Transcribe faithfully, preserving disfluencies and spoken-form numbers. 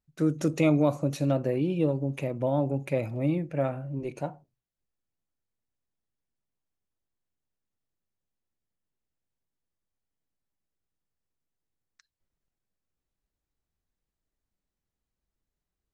Tu, tu tem algum ar-condicionado aí? Algum que é bom, algum que é ruim pra indicar?